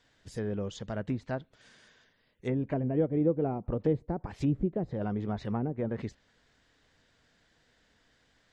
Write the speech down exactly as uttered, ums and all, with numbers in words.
de los separatistas, el calendario ha querido que la protesta pacífica sea la misma semana que han registrado